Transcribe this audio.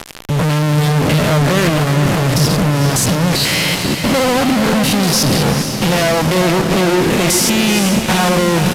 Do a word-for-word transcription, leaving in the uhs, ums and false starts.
They, they, they see our